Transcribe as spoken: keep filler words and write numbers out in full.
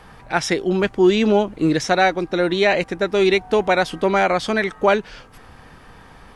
Hace un mes pudimos ingresar a Contraloría este trato directo para su toma de razón, el cual